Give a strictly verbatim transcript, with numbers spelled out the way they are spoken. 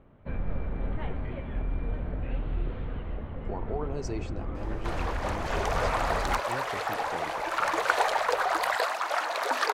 For an organization that manages the